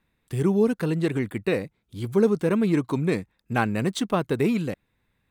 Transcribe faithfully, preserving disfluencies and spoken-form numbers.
தெருவோர கலைஞர்கள் கிட்ட இவ்வளவு திறமை இருக்கும்னு நான் நனைச்சு பார்த்ததே இல்ல.